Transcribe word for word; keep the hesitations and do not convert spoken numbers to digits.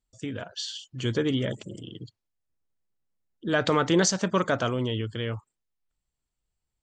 Cocidas. Yo te diría que la tomatina se hace por Cataluña, yo creo.